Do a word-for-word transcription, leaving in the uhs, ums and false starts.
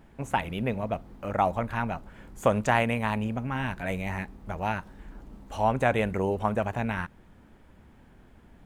ต้องใส่นิดนึงว่าแบบเราค่อนข้างแบบสนใจในงานนี้มากๆอะไรเงี้ยฮะแบบว่าพร้อมจะเรียนรู้พร้อมจะพัฒนา